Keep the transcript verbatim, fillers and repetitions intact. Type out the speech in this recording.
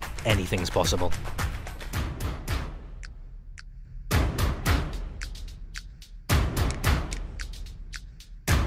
anything's possible.